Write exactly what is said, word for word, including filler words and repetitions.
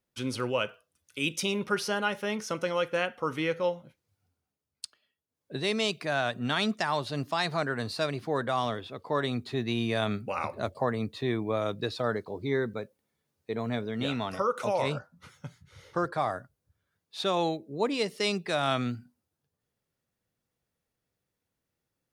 are what, eighteen percent, I think, something like that per vehicle. They make uh, nine thousand five hundred seventy-four dollars according to the um, wow. according to uh, this article here, but they don't have their name yeah, on per it. Per car. Okay? Per car. So what do you think? Um,